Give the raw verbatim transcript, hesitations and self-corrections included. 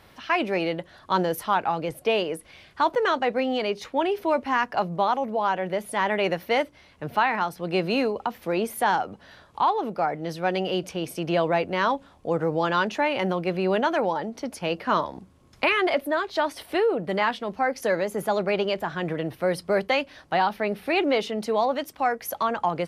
hydrated on those hot August days. Help them out by bringing in a twenty-four pack of bottled water this Saturday the fifth, and Firehouse will give you a free sub. Olive Garden is running a tasty deal right now. Order one entree and they'll give you another one to take home. And it's not just food. The National Park Service is celebrating its one hundred first birthday by offering free admission to all of its parks on August